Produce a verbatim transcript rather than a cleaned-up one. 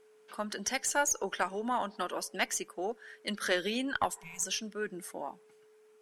Kommt in Texas, Oklahoma und Nordost-Mexiko in Prairien auf basischen Böden vor.